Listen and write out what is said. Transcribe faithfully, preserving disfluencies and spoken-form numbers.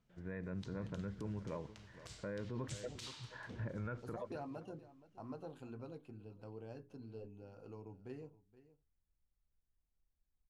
ازاي ده؟ انت ده الناس تقوم وتروح فيا دوبك الناس يا تروح. صاحبي عامة، عامة خلي بالك الدوريات ال- ال- الأوروبية